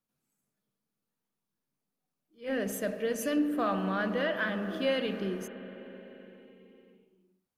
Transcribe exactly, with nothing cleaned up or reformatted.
Yes, a present for mother, and here it is.